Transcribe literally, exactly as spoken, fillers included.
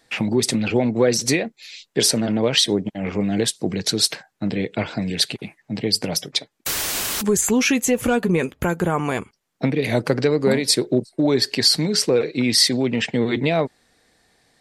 Нашим гостем на «Живом гвозде» персонально ваш сегодня журналист-публицист Андрей Архангельский. Андрей, здравствуйте. Вы слушаете фрагмент программы. Андрей, а когда вы говорите о поиске смысла из сегодняшнего дня,